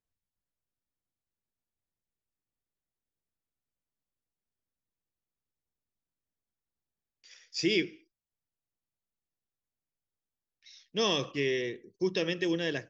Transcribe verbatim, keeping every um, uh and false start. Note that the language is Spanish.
Sí, no, que justamente una de las